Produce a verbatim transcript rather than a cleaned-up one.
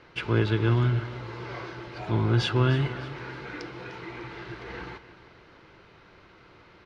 Which way is it going? It's going this way.